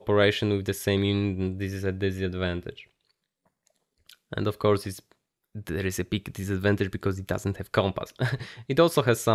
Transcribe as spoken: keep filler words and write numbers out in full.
operation with the same unit, this is a disadvantage. And of course it's, there is a big disadvantage because it doesn't have compass. It also has some